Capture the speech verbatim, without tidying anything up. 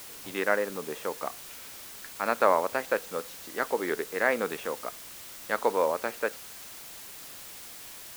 入れられるのでしょうか。あなたは私たちの父ヤコブより偉いのでしょうか。ヤコブは私たち